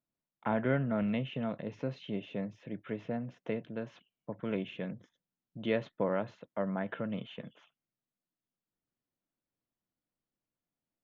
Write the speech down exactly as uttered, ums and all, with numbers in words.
Other non-national associations represent stateless populations, diasporas, or micronations.